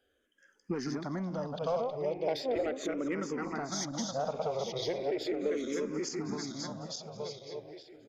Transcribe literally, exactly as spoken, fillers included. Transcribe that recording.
L'Ajuntament del Toro estima convenient adoptar perquè representa i simbolitza